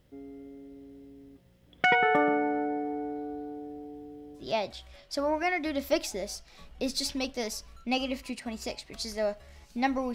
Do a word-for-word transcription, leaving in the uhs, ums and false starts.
The edge. So what we're going to do to fix this is just make this negative two twenty-six, which is the number we